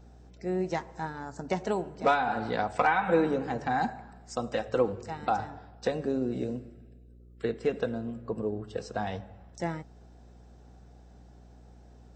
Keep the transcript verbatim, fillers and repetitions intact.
cứ dạ sân tẹt trùng ba dạ phám rư dương hai thá sân tẹt trùng ba chẳng cứ dương Priệp thiết tên nâng cùng rù chạy sài.